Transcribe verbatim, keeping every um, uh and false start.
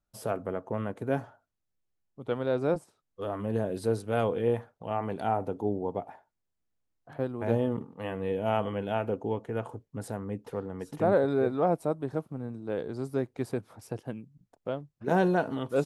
على البلكونة كده، وتعملها ازاز. واعملها ازاز بقى وايه، واعمل قاعدة جوه بقى. حلو ده. فاهم يعني، اعمل قاعدة جوه كده، اخد مثلا متر ولا بس انت مترين عارف ال- بالكتير. الواحد ساعات بيخاف من الازاز ده يتكسر مثلا، انت فاهم. لا لا، ما بس